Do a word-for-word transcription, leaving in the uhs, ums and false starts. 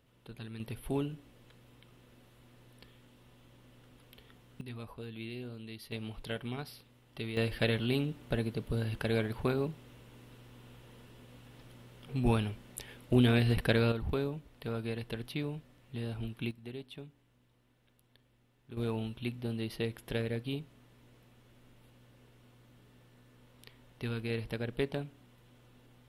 totalmente full. Debajo del video donde dice mostrar más, te voy a dejar el link para que te puedas descargar el juego. Bueno, una vez descargado el juego, te va a quedar este archivo, le das un clic derecho, luego un clic donde dice extraer aquí, te va a quedar esta carpeta,